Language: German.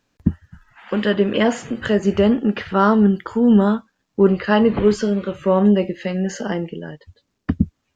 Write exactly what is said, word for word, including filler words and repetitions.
Unter dem ersten Präsidenten Kwame Nkrumah wurden keine größeren Reformen der Gefängnisse eingeleitet.